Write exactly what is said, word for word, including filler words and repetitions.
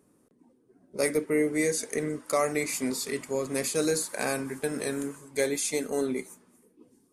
Like the previous incarnations, it was nationalist and written in Galician only.